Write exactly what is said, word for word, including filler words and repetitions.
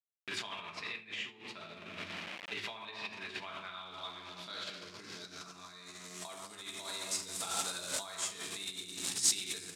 to finance it in the short term. If I'm listening to this right now, I'm in first year recruitment and I, I really buy into the fact that I should be perceived as